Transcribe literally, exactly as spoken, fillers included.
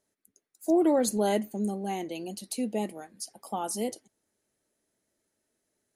Four doors led from the landing into two bedrooms, a closet,